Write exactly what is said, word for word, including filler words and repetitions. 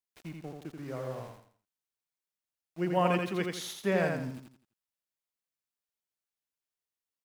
people to be our own. We wanted to extend